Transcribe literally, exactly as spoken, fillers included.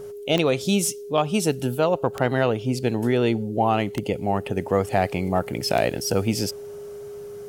Anyway, he's well, he's a developer primarily. He's been really wanting to get more into the growth hacking marketing side, and so he's just